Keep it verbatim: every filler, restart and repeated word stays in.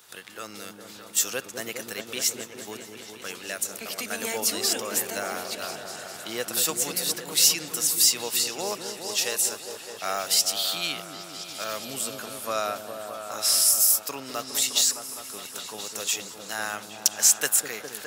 определенную сюжет, на некоторые песни будут появляться там, на любовной истории. Да, да. И это все будет такой синтез всего-всего. Получается, а, стихи, а, музыка в а, струнно-акустической, такого-то очень а, эстетской